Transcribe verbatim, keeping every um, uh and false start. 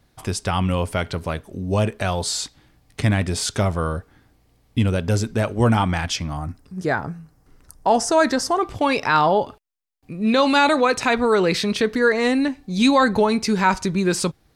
this domino effect of like, what else can I discover, you know, that doesn't, that we're not matching on. Yeah. Also, I just want to point out, no matter what type of relationship you're in, you are going to have to be the support